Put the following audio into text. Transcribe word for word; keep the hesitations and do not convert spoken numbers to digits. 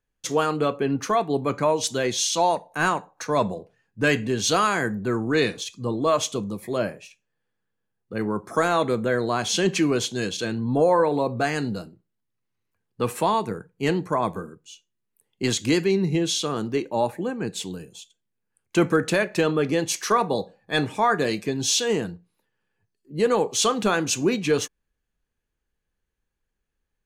wound up in trouble because they sought out trouble. They desired the risk, the lust of the flesh. They were proud of their licentiousness and moral abandon. The Father in Proverbs is giving His Son the off-limits list to protect him against trouble and heartache and sin. You know, sometimes we just